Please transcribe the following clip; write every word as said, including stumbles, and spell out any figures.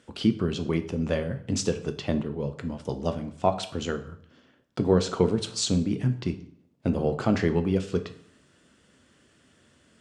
Keepers await them there instead of the tender welcome of the loving fox preserver. The gorse coverts will soon be empty, and the whole country will be afflicted.